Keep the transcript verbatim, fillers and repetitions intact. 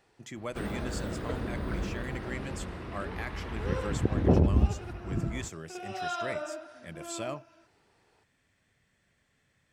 To whether Unison's home equity sharing agreements are actually reverse mortgage loans with usurious interest rates, and if so,